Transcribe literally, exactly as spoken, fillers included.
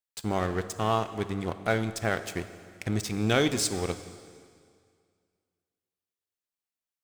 Tomorrow retire within your own territory, committing no disorder.